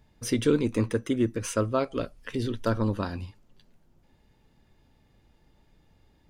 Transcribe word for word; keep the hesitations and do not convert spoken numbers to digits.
Quasi giorni i tentativi per salvarla risultarono vani.